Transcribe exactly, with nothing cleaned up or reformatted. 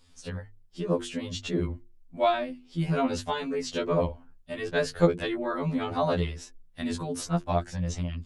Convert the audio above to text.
Simmer. He looked strange too. Why, he had on his fine lace jabot, and his best coat that he wore only on holidays, and his gold snuff-box in his hand.